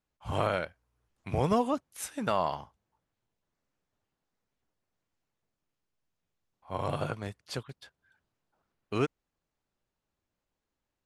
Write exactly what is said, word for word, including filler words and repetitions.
はい。物がっついな。はい。めっちゃくちゃ。う